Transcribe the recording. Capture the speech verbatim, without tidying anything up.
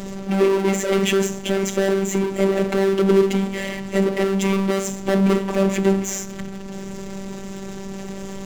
Business ensures transparency and accountability and engenders public confidence.